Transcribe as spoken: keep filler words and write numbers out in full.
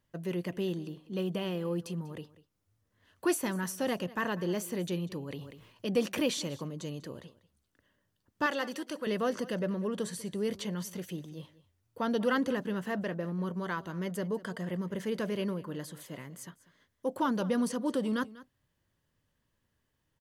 davvero i capelli, le idee o i timori. Questa è una storia che parla dell'essere genitori e del crescere come genitori. Parla di tutte quelle volte che abbiamo voluto sostituirci ai nostri figli, quando durante la prima febbre abbiamo mormorato a mezza bocca che avremmo preferito avere noi quella sofferenza, o quando abbiamo saputo di una